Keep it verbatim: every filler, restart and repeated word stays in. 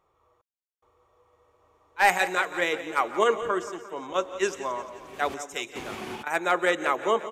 I have not read not one person from Islam that was taken up. I have not read not one